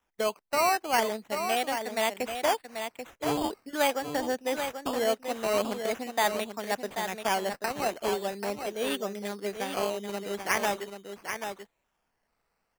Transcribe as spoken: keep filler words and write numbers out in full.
doctor o al enfermero, enfermera que esté, y luego entonces les pido que me dejen presentarme con la persona que habla español. E igualmente le digo, mi nombre es Ana, mi nombre es Ana, mi nombre es Ana.